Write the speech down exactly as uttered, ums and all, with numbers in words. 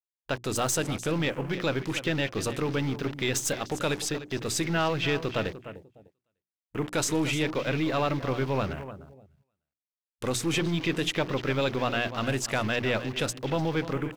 Takto zásadní film je obvykle vypuštěn jako zatroubení trubky jezdce apokalypsy, je to signál, že je to tady. Trubka slouží jako early alarm pro vyvolené. Pro služebníky. Pro privilegované americká média účast Obamovy produkce